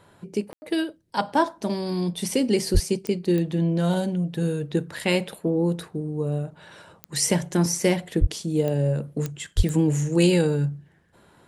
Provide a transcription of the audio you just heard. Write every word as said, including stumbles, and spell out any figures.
C'était quoi que, à part dans, tu sais, les sociétés de, de nonnes ou de, de prêtres ou autres, ou, euh, ou certains cercles qui, euh, où tu- qui vont vouer. euh,